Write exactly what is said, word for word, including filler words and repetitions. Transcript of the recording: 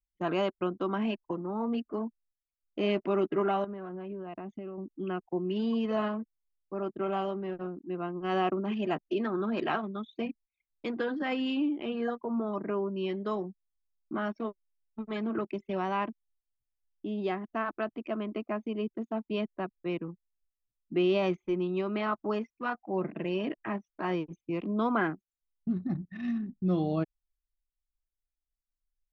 salga de pronto más económico. Eh, por otro lado, me van a ayudar a hacer un- una comida. Por otro lado, me, va- me van a dar una gelatina, unos helados, no sé. Entonces ahí he ido como reuniendo más o menos lo que se va a dar y ya está prácticamente casi lista esa fiesta, pero vea, ese niño me ha puesto a correr hasta decir no más. No,